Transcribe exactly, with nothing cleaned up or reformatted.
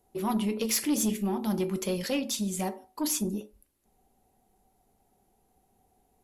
Vendu exclusivement dans des bouteilles réutilisables consignées.